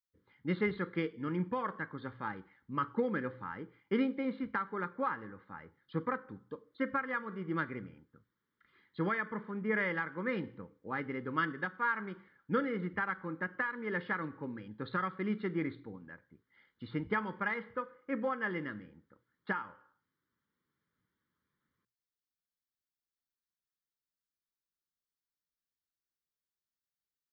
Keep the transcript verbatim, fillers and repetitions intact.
nel senso che non importa cosa fai, ma come lo fai e l'intensità con la quale lo fai, soprattutto se parliamo di dimagrimento. Se vuoi approfondire l'argomento o hai delle domande da farmi, non esitare a contattarmi e lasciare un commento, sarò felice di risponderti. Ci sentiamo presto e buon allenamento. Ciao!